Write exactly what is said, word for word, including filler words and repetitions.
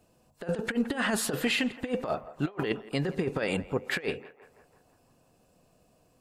that the printer has sufficient paper loaded in the paper input tray.